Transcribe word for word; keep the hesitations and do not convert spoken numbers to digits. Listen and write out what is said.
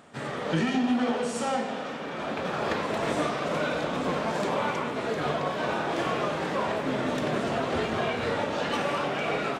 Ligne numéro cinq.